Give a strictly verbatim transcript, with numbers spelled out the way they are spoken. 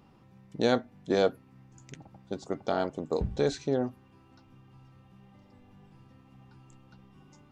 Yep, yep. It's good time to build this here.